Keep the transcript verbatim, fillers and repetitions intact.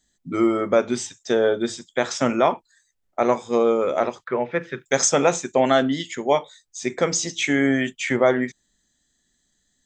de, bah, de cette, euh, de cette personne-là. Alors, euh, alors qu'en fait, cette personne-là, c'est ton ami, tu vois. C'est comme si tu, tu vas lui